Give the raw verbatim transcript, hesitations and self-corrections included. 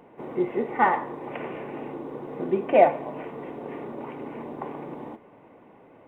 This is hot, so be careful.